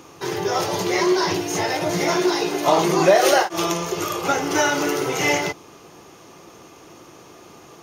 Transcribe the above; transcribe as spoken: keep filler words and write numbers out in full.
Umbrella.